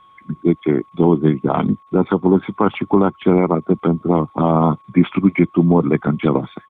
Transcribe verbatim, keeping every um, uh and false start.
zece douăzeci de ani, dar s-a folosit particule accelerate pentru a distruge tumorile canceroase.